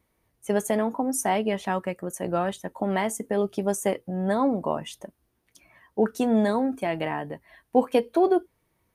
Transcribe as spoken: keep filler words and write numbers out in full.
Se você não consegue achar o que é que você gosta, comece pelo que você não gosta. O que não te agrada. Porque tudo